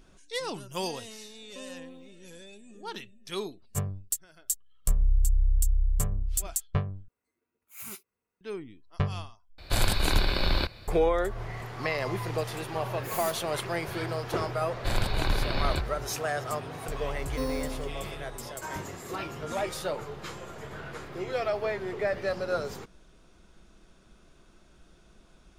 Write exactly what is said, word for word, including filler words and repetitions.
You know it. What it do? What? Do you? Uh-uh. Corn. Man, we finna go to this motherfucking car show in Springfield, you know what I'm talking about? So my brother slash uncle, we finna go ahead and get it in, show motherfucker got the champagne. Light, the light show. And we on our way to the goddamn it us.